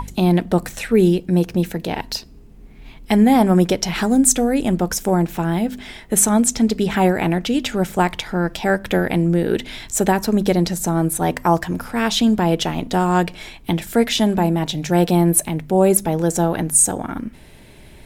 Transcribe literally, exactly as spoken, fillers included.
in book three, Make Me Forget. And then when we get to Helen's story in books four and five, the songs tend to be higher energy to reflect her character and mood. So that's when we get into songs like I'll Come Crashing by A Giant Dog, and Friction by Imagine Dragons, and Boys by Lizzo, and so on.